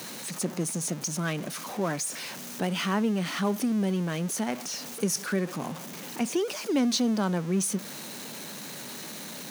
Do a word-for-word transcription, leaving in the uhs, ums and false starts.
if it's a business of design, of course. But having a healthy money mindset is critical. I think I mentioned on a recent